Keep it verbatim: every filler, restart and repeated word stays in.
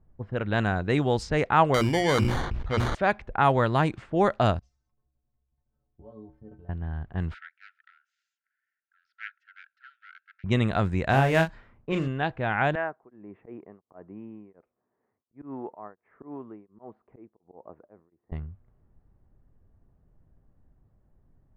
اغفر لنا. They will say, our Lord, perfect our light for us. واغفر لنا, and beginning of the ayah, إنك على كل شيء قدير. You are truly most capable of everything.